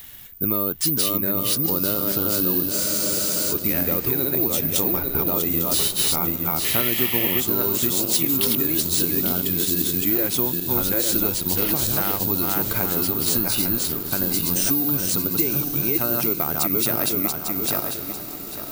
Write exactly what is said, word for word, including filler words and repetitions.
那么近期呢，我呢算是我电话聊天的过程中吧，碰到了一件奇葩，他呢就跟我说，随时记录自己的人生啊，就是举例来说，他呢吃了什么饭啊，或者说看了什么事情，看了什么书、什么电影，他呢就会把它记录下来，记录下来。